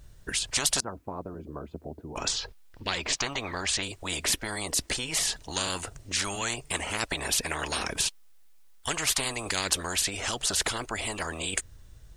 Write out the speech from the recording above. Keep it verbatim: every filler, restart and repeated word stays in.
just as our Father is merciful to us. By extending mercy, we experience peace, love, joy, and happiness in our lives. Understanding God's mercy helps us comprehend our need